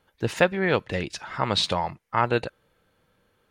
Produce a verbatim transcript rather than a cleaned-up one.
The February update, Hammerstorm, added